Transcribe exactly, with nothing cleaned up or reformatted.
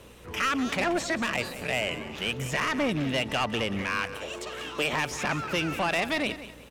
Come closer, my friend. Examine the goblin market. We have something for everything.